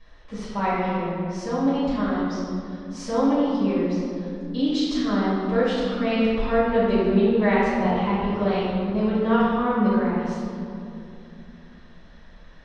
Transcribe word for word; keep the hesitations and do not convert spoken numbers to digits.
This fire here, so many times, so many years, each time first craved pardon of the green grass of that happy glade, for they would not harm the grass.